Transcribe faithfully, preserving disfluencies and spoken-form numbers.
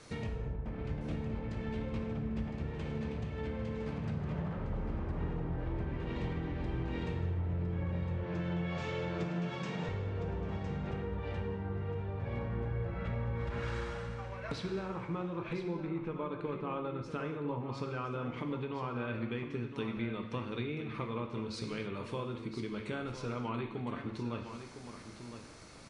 بسم الله الرحمن الرحيم وبه تبارك وتعالى نستعين. اللهم صل على محمد وعلى أهل بيته الطيبين الطاهرين. حضرات المستمعين الأفاضل في كل مكان، السلام عليكم ورحمة الله.